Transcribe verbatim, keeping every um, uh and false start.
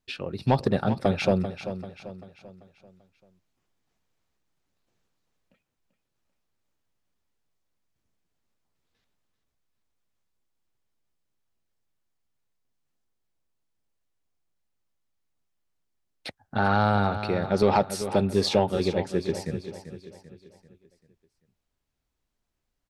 schon. Ich mochte den Anfang schon. schon, schon, schon, schon. Ah, okay. Also hat dann das Genre gewechselt ein bisschen.